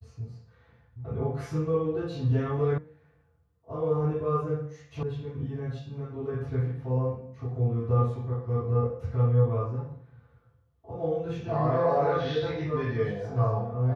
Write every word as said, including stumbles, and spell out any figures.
Hani o kısımlar olduğu için genel olarak, ama hani bazen şu çalışmanın iğrençliğinden dolayı trafik falan çok oluyor. Dar sokaklarda tıkanıyor bazen. Ama onun dışında Ya yürüyen ara, falan bile araç işte çok rahat gitme diyorsun ya. ulaşırsınız Tamam. ya.